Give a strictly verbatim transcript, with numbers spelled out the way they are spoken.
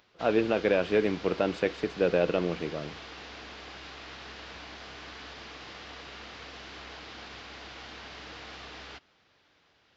Ha vist la creació d'importants èxits de teatre musical.